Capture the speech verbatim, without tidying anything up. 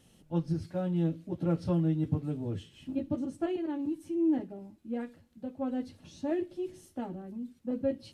odzyskanie utraconej niepodległości. Nie pozostaje nam nic innego, jak dokładać wszelkich starań, by być